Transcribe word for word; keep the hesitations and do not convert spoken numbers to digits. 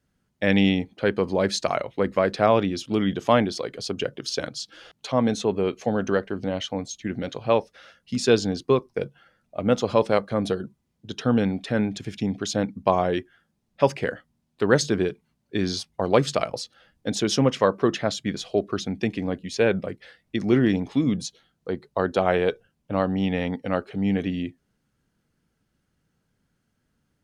any type of lifestyle. Like vitality is literally defined as like a subjective sense. Tom Insel, the former director of the National Institute of Mental Health, he says in his book that uh, mental health outcomes are determined ten to fifteen percent by healthcare. The rest of it is our lifestyles. And so, so much of our approach has to be this whole person thinking, like you said, like it literally includes like our diet and our meaning and our community.